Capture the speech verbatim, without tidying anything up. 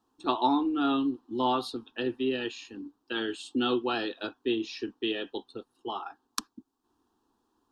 To unknown laws of aviation, there is no way a bee should be able to fly.